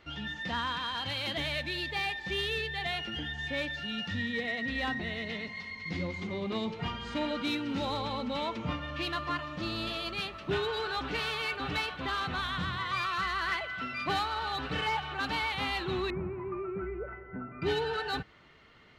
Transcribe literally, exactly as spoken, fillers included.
di stare devi decidere se ci tieni a me. Io sono solo di un uomo che mi appartiene, uno che non metta mai ombre fra me e lui, uno